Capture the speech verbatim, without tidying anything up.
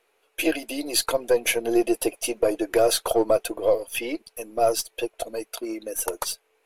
Pyridine is conventionally detected by the gas chromatography and mass spectrometry methods.